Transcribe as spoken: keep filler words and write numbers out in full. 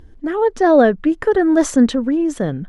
Now, Adela, be good and listen to reason.